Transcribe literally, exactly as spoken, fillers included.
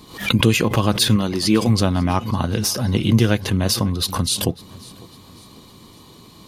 durch Operationalisierung seiner Merkmale ist eine indirekte Messung des Konstrukts.